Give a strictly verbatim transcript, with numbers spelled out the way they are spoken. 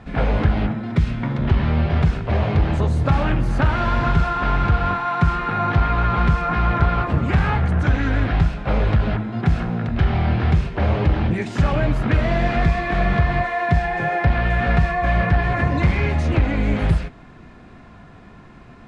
Zostałem sam jak ty. Nie chciałem zmienić nic.